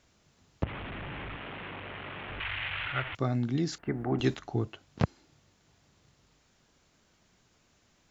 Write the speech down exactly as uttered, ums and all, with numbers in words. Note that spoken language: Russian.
как по английски будет кот